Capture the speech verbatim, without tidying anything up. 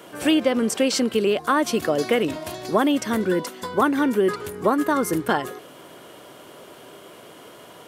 Free demonstration के लिए आज ही कॉल करें one eight hundred one hundred one thousand पर।